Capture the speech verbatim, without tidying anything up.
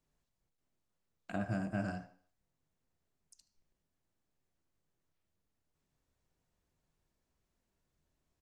อ่าฮะอ่าฮะ